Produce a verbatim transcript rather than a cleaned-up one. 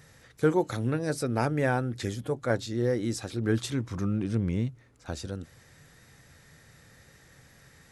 결국 강릉에서 남해안 제주도까지의 이 사실 멸치를 부르는 이름이 사실은